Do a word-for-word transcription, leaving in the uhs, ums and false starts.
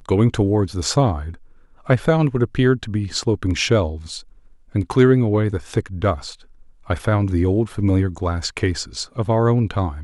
Going towards the side, I found what appeared to be sloping shelves, and clearing away the thick dust, I found the old familiar glass cases of our own time.